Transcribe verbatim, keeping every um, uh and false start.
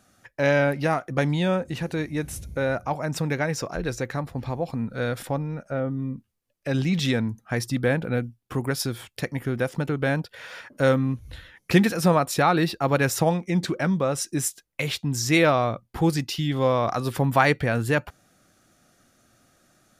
Äh, ja, bei mir, ich hatte jetzt äh, auch einen Song, der gar nicht so alt ist, der kam vor ein paar Wochen äh, von ähm, Allegiant heißt die Band, eine Progressive Technical Death Metal Band. Ähm, klingt jetzt erstmal martialisch, aber der Song Into Embers ist echt ein sehr positiver, also vom Vibe her, sehr